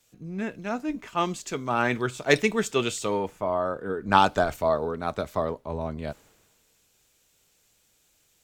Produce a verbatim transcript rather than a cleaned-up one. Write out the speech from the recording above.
N- nothing comes to mind. We're s- I think we're still just so far, or not that far. We're not that far along yet.